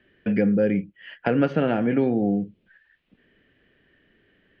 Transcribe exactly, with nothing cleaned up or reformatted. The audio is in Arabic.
الجمبري، هل مثلا اعمله